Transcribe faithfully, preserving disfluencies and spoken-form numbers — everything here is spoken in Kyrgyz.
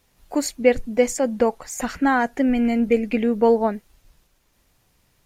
Кусберт де Соддок сахна аты менен белгилүү болгон.